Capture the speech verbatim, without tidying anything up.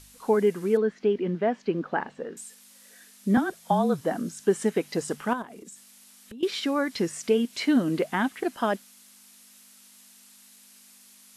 recorded real estate investing classes. Not all of them specific to Surprise. Be sure to stay tuned after the podcast.